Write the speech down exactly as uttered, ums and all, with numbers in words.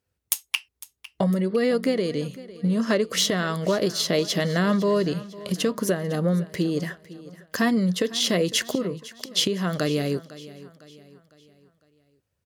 Omuri bweyogorere niho harikushangwa ekishaayi kya Namboole eky'okuzaniramu omupiira kandi nikyo kishaayi kikuru ky'eihanga rya Uganda.